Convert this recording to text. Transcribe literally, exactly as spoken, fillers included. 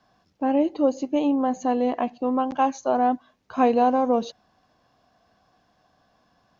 برای توصیف این مسئله اکنون من قصد دارم کایلا را روشن